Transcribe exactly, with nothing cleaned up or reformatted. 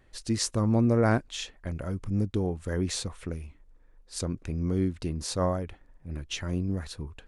His thumb on the latch and opened the door very softly. Something moved inside and a chain rattled.